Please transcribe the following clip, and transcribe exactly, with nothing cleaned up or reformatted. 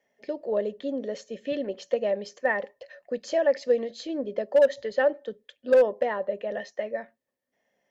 Lugu oli kindlasti filmiks tegemist väärt, kuid see oleks võinud sündida koostöös antud loo peategelastega.